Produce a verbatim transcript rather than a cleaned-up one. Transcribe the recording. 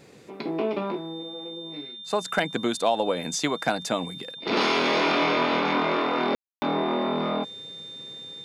So let's crank the boost all the way and see what kind of tone we get.